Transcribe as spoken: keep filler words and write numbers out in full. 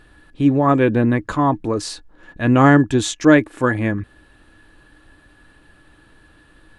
He wanted an accomplice, an arm to strike for him.